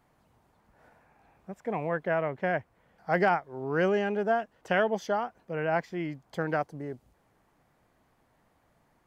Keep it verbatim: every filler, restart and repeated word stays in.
That's gonna work out okay. I got really under that. Terrible shot, but it actually turned out to be a